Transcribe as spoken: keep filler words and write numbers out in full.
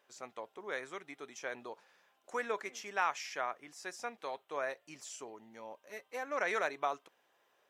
sessantotto. Lui ha esordito dicendo: quello che ci lascia il sessantotto è il sogno. E, e allora io la ribalto.